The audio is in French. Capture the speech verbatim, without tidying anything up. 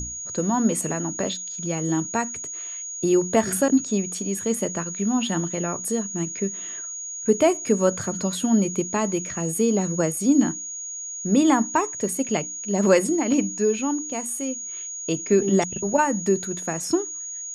comportement, mais cela n'empêche qu'il y a l'impact. Et aux personnes qui utiliseraient cet argument, j'aimerais leur dire ben, que peut-être que votre intention n'était pas d'écraser la voisine, mais l'impact, c'est que la, la voisine a les deux jambes cassées et que la loi, de toute façon,